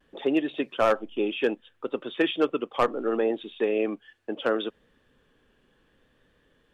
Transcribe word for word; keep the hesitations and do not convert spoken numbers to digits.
Continue to seek clarification, but the position of the department remains the same in terms of